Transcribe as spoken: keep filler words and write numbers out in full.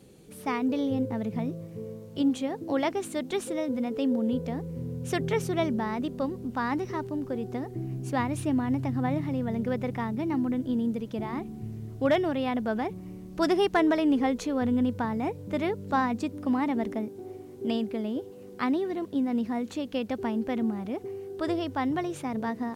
சாண்டில்யன் அவர்கள் இன்று உலக சுற்றுச்சூழல் தினத்தை முன்னிட்டு சுற்றுச்சூழல் பாதிப்பும் பாதுகாப்பும் குறித்து சுவாரஸ்யமான தகவல்களை வழங்குவதற்காக நம்முடன் இணைந்திருக்கிறார். உடன் உரையாடுபவர் புதுகை பண்பலை நிகழ்ச்சி ஒருங்கிணைப்பாளர் திரு ப அஜித்குமார் அவர்கள். நேர்களே, அனைவரும் இந்த நிகழ்ச்சியை கேட்டு பயன்பெறுமாறு புதுகை பண்பலை சார்பாக